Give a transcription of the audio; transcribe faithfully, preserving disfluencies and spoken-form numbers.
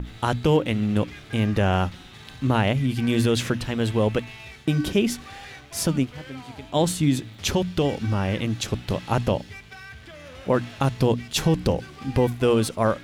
Atto and no, and uh, Mae. You can use those for time as well. But in case something happens, you can also use chotto mae and chotto atto. Or atto chotto. Both those are